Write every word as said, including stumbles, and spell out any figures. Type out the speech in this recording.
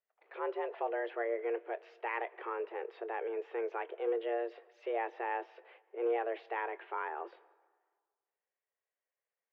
Content folder is where you're going to put static content, so that means things like images, C S S, any other static files.